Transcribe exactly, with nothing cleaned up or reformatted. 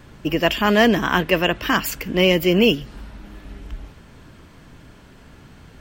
i gyda'r rhan yna ar gyfer y Pasg, neu ydyn ni?